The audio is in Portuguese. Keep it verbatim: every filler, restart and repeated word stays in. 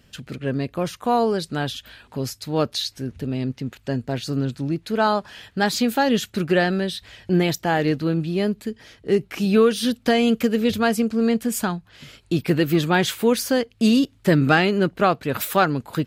O programa Ecoescolas, nasce Coast Watch, que também é muito importante para as zonas do litoral. Nascem vários programas nesta área do ambiente que hoje têm cada vez mais implementação e cada vez mais força, e também na própria reforma curricular